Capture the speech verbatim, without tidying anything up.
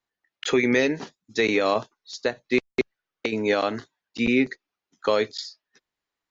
Twymyn, deio, stepdir, eingion, dug, goets.